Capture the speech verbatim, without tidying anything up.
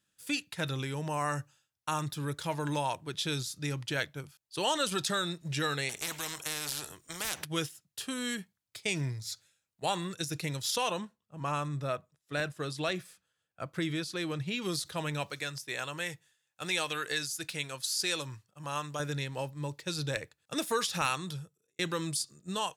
defeat Chedorlaomer and to recover Lot, which is the objective. So on his return journey, Abram is met with two kings. One is the king of Sodom, a man that fled for his life uh, previously when he was coming up against the enemy. And the other is the king of Salem, a man by the name of Melchizedek. On the first hand, Abram's not